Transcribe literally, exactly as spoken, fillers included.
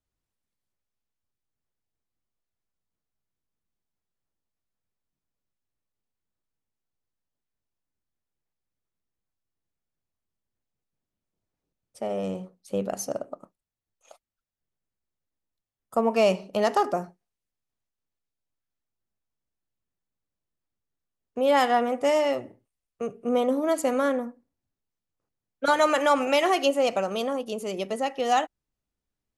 Sí, sí pasó. ¿Cómo que? ¿En la torta? Mira, realmente m- menos de una semana. No, no, me- no, menos de quince días, perdón, menos de quince días. Yo pensaba que iba a dar.